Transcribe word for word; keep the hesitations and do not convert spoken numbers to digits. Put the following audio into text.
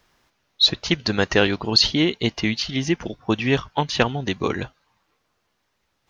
Ce type de matériau grossier était utilisé pour produire entièrement des bols.